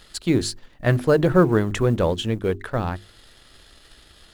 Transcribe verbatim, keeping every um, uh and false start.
excuse and fled to her room to indulge in a good cry.